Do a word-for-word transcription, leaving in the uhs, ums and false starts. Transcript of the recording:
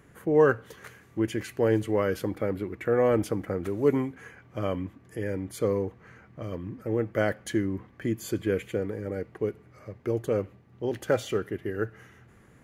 before, which explains why sometimes it would turn on, sometimes it wouldn't. Um, and so um, I went back to Pete's suggestion and I put uh, built a, a little test circuit here